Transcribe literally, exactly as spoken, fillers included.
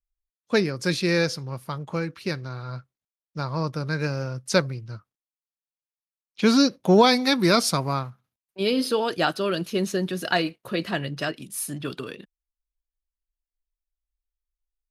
会有这些什么防窥片啊，然后的那个证明啊，就是国外应该比较少吧？你是说亚洲人天生就是爱窥探人家隐私就对了？